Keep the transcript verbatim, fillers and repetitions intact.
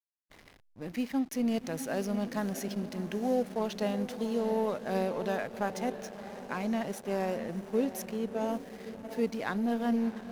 Wie funktioniert das? Also man kann es sich mit dem Duo vorstellen, Trio äh, oder Quartett. Einer ist der Impulsgeber für die anderen.